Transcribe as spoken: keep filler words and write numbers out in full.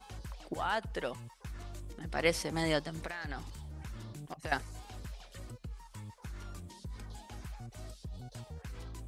cuatro me parece medio temprano. O sea,